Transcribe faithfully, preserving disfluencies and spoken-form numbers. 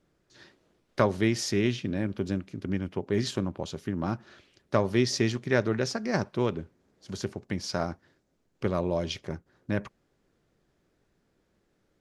Talvez seja, né? Não estou dizendo que também não estou, isso eu não posso afirmar, talvez seja o criador dessa guerra toda, se você for pensar pela lógica, né?